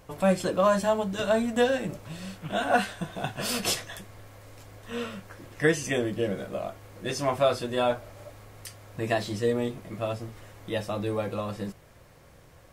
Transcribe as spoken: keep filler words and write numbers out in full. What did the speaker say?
Face, look guys, how, am I, how you doing? Chris is going to be giving it like. This is my first video. You can actually see me in person. Yes, I do wear glasses.